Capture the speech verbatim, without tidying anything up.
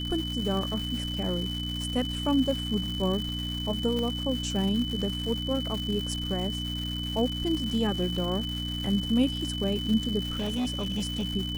opened the door of his carriage, stepped from the footboard of the local train to the footboard of the express, opened the other door, and made his way into the presence of these two people.